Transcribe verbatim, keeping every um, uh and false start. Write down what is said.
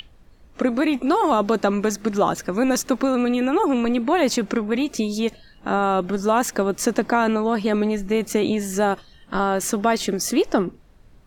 приберіть ногу, або там без будь ласка. Ви наступили мені на ногу, мені боляче, приберіть її, а, будь ласка. От це така аналогія, мені здається, із а, собачим світом.